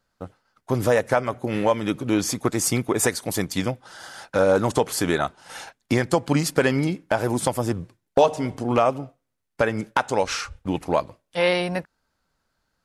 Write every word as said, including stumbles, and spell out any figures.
quando vai à cama com um homem de, de cinquenta e cinco, é sexo consentido. Uh, não estou a perceber. Não. E então, por isso, para mim, a Revolução Francesa, ótimo por um lado, para mim, atroz do outro lado. É